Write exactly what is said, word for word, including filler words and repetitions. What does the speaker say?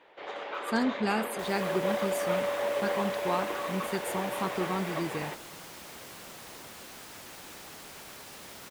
cinq place Jacques de Montesson, cinquante-trois mille sept cents Saint-Aubin-du-Désert